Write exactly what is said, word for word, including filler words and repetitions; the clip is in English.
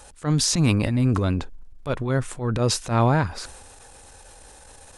from singing in England, but wherefore dost thou ask?